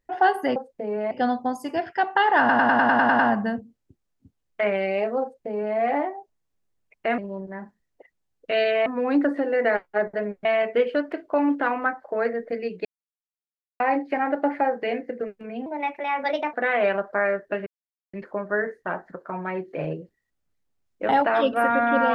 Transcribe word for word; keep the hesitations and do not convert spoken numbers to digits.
fazer, você, que eu não consigo é ficar parada. É, você é, é menina. É muito acelerada. É, deixa eu te contar uma coisa, te liguei. Ai, não tinha nada para fazer nesse domingo, né? Falei, ah, vou ligar para ela para a gente conversar, trocar uma ideia. Eu É o que que você tá tava querendo?